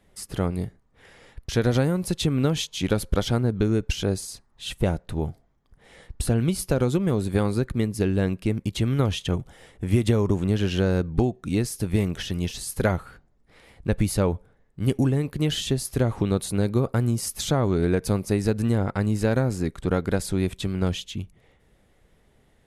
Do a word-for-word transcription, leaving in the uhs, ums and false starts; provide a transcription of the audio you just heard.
stronie. Przerażające ciemności rozpraszane były przez światło. Psalmista rozumiał związek między lękiem i ciemnością. Wiedział również, że Bóg jest większy niż strach. Napisał: nie ulękniesz się strachu nocnego, ani strzały lecącej za dnia, ani zarazy, która grasuje w ciemności.